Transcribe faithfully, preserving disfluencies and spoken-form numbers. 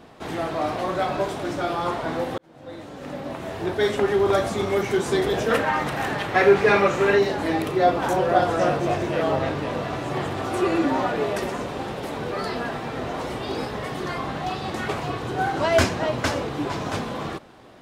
You have uh, order box, please have out and open the page where you would like to see Moshe's signature. Have your cameras ready, and if you have a phone password, please keep going. Wait, wait, wait.